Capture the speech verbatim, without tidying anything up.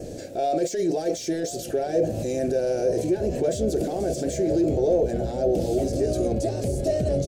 Uh, make sure you like, share, subscribe, and uh, if you got any questions or comments, make sure you leave them below, and I will always get to them.